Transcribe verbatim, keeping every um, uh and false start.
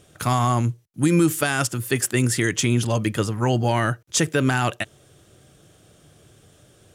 calm. We move fast and fix things here at Changelog because of Rollbar. Check them out.